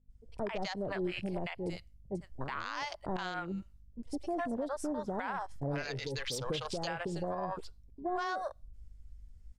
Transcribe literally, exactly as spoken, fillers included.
I, I definitely connected to that. Um, just because middle school is rough. Uh, is there social status involved? Well,